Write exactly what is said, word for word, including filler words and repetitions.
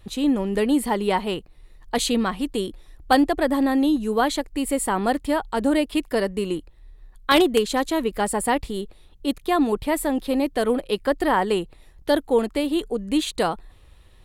ची नोंदणी झाली आहे, अशी माहिती पंतप्रधानांनी युवा शक्तीचे सामर्थ्य अधोरेखित करत दिली आणि देशाच्या विकासासाठी इतक्या मोठ्या संख्येने तरुण एकत्र आले तर कोणतेही उद्दिष्ट